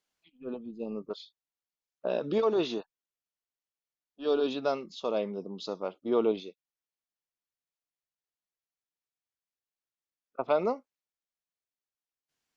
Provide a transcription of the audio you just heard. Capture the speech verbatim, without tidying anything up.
Böyle bir canlıdır. Ee, biyoloji. Biyolojiden sorayım dedim bu sefer. Biyoloji. Efendim?